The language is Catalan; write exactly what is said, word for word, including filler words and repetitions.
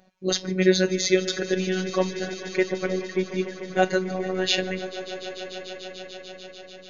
Les primeres edicions que tenien en compte aquest aparell crític daten del Renaixement.